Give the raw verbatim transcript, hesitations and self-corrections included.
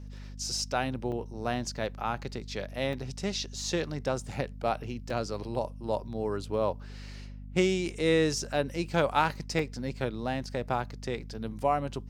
sustainable landscape architecture. And Hitesh certainly does that, but he does a lot, lot more as well. He is an eco-architect, an eco-landscape architect, an environmental